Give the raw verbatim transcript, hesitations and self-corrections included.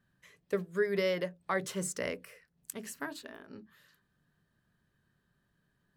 the rooted artistic expression.